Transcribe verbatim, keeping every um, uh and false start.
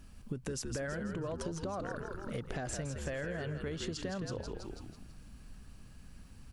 With this baron dwelt his daughter, a passing fair and gracious damsel.